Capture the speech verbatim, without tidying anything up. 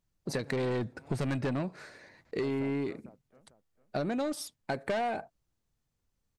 O sea que justamente no. Exacto, Eh, exacto. Al menos acá.